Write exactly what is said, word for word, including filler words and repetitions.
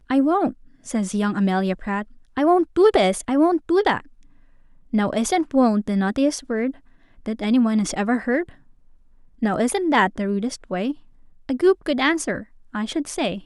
"I won't," says young Amelia Pratt. "I won't do this. I won't do that." Now, isn't won't the naughtiest word that anyone has ever heard? Now, isn't that the rudest way? A goop could answer, I should say.